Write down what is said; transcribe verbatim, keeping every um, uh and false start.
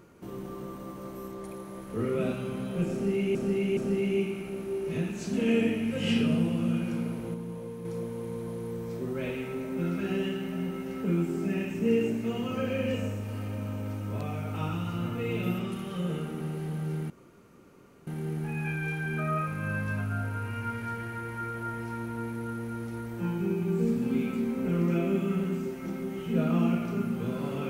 Remember the sea and stay ashore. Break the man who sets his course far beyond. Sweet the rose, sharp the thorn.